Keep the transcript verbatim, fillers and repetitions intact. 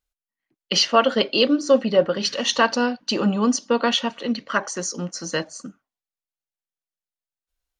Ich fordere ebenso wie der Berichterstatter, die Unionsbürgerschaft in die Praxis umzusetzen.